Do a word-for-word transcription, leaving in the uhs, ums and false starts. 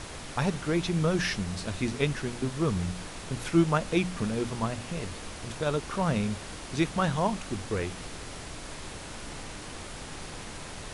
I had great emotions at his entering the room, and threw my apron over my head, and fell a-crying as if my heart would break.